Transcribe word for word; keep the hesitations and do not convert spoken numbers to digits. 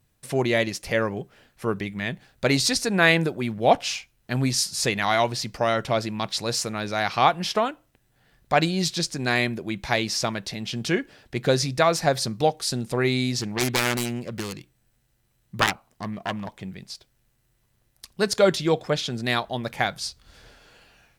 forty-eight is terrible for a big man, but he's just a name that we watch and we see. Now, I obviously prioritize him much less than Isaiah Hartenstein, but he is just a name that we pay some attention to because he does have some blocks and threes and rebounding ability. But I'm I'm not convinced. Let's go to your questions now on the Cavs.